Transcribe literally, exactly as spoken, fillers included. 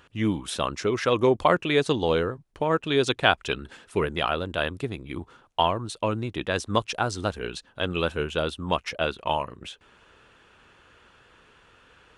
You, Sancho, shall go partly as a lawyer, partly as a captain, for in the island I am giving you, arms are needed as much as letters, and letters as much as arms."